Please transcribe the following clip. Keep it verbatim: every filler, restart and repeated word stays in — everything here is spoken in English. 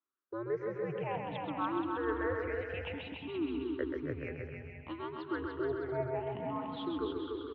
Missus McCann is providing service for future speed. Events with full progress and on shingles.